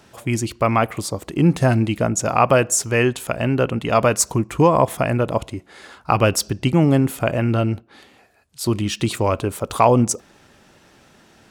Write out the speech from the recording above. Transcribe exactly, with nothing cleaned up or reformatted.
wie sich bei Microsoft intern die ganze Arbeitswelt verändert und die Arbeitskultur auch verändert, auch die Arbeitsbedingungen verändern. So die Stichworte Vertrauens